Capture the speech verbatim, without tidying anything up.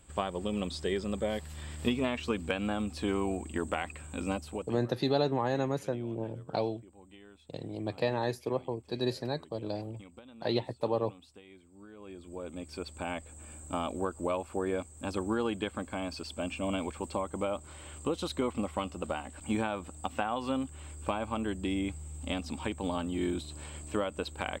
five aluminum stays in the back, and you can actually bend them to your back, and that's what. طب انت في بلد معينة مثلا او يعني مكان عايز تروح وتدرس هناك ولا اي حتة بره؟ Really is what makes this pack uh, work well for you. It has a really different kind of suspension on it, which we'll talk about. But let's just go from the front to the back. You have a thousand five hundred D and some Hypalon used throughout this pack.